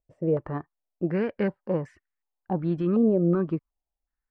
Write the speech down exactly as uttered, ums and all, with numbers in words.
света. гэ эф эс – объединение многих